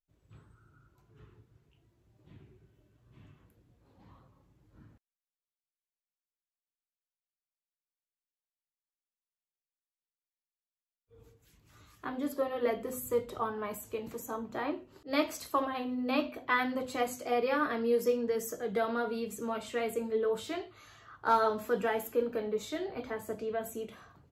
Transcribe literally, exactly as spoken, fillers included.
I'm just going to let this sit on my skin for some time. Next, for my neck and the chest area, I'm using this Dermaweave's moisturizing lotion um, for dry skin condition. It has sativa seed